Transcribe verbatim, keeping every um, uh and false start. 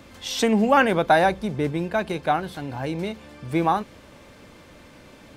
Xinhua ने बताया कि बेबिंका के कारण शंघाई में विमान